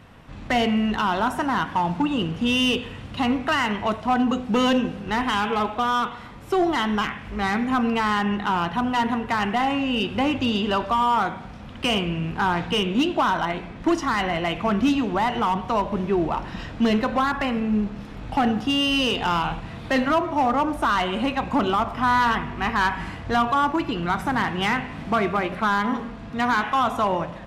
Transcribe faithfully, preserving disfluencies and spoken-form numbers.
เป็นลักษณะของผู้หญิงที่แข็งแกร่งอดทนบึกบึนนะคะแล้วก็สู้งานหนักนะทำงานทำงานทำการได้ได้ดีแล้วก็เก่งเก่งยิ่งกว่าหลายผู้ชายหลายๆคนที่อยู่แวดล้อมตัวคุณอยู่อ่ะเหมือนกับว่าเป็นคนที่เป็นร่มโพร่มใสให้กับคนรอบข้างนะคะแล้วก็ผู้หญิงลักษณะเนี้ยบ่อยๆครั้งนะคะก็โสด